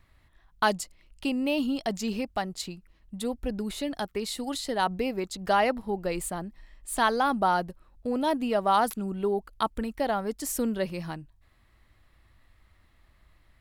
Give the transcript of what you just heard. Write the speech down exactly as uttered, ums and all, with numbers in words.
ਅੱਜ ਕਿੰਨੇ ਹੀ ਅਜਿਹੇ ਪੰਛੀ, ਜੋ ਪ੍ਰਦੂਸ਼ਣ ਅਤੇ ਸ਼ੋਰ ਸ਼ਰਾਬੇ ਵਿੱਚ ਗਾਇਬ ਹੋ ਗਏ ਸਨ, ਸਾਲਾਂ ਬਾਅਦ ਉਨ੍ਹਾਂ ਦੀ ਆਵਾਜ਼ ਨੂੰ ਲੋਕ ਆਪਣੇ ਘਰਾਂ ਵਿੱਚ ਸੁਣ ਰਹੇ ਹਨ।